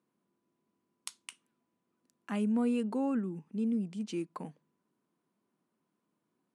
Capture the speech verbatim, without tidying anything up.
Àìmọye góòlù nínú ìdíje kan.